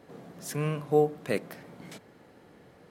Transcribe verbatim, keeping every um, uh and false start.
승호백